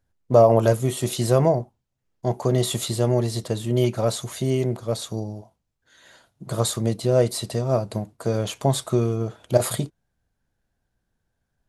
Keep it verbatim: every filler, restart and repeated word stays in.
Bah, on l'a vu suffisamment. On connaît suffisamment les États-Unis grâce aux films, grâce aux, grâce aux médias, et cetera. Donc, euh, je pense que l'Afrique,